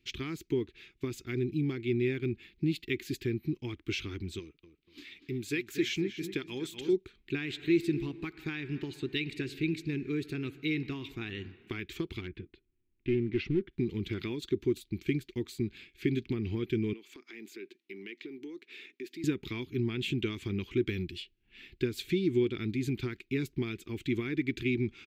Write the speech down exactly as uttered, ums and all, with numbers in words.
Straßburg, was einen imaginären, nicht existenten Ort beschreiben soll. Im Sächsischen ist der Ausdruck »Gleich kriegst du ein paar Backpfeifen, dass du denkst, dass Pfingsten und Ostern auf einen Tag fallen« weit verbreitet. Den geschmückten und herausgeputzten Pfingstochsen findet man heute nur noch vereinzelt. In Mecklenburg ist dieser Brauch in manchen Dörfern noch lebendig. Das Vieh wurde an diesem Tag erstmals auf die Weide getrieben